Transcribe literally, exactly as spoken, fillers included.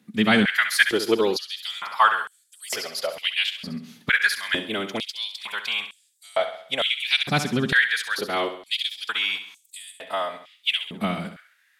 they've either become centrist liberals or they've gone harder, the racism stuff, white nationalism. But at this moment, you know, in twenty twelve, twenty thirteen, uh, you know, you, you had the classic libertarian discourse about negative liberty and, um, you know, uh,